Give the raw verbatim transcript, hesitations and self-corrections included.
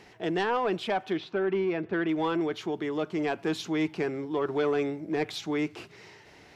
And now in chapters thirty and thirty-one, which we'll be looking at this week and, Lord willing, next week,